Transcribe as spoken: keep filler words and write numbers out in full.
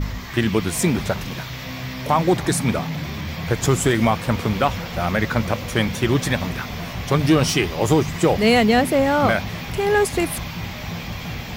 빌보드 싱글 차트입니다. 광고 듣겠습니다. 배철수의 음악 캠프입니다. 아메리칸 탑 이십로 진행합니다. 전주현 씨 어서 오십시오. 네, 안녕하세요. 네. 테일러 스위프트